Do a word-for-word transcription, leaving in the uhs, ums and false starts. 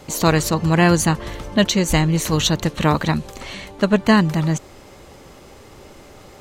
iz Torresovog Moreuza, na čijoj zemlji slušate program. Dobar dan, danas